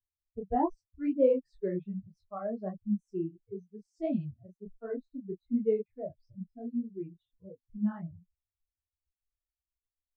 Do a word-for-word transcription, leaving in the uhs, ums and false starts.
The best three-day excursion, as far as I can see, is the same as the first of the two-day trips until you reach Lake Tenaya.